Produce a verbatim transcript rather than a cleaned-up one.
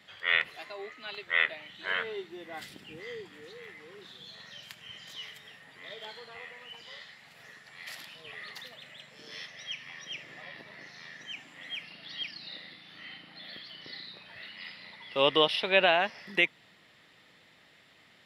একা উক নালে বিটা এই যে রাখছে এই যে এই ডাকো ডাকো ডাকো তো দর্শকেরা দেখ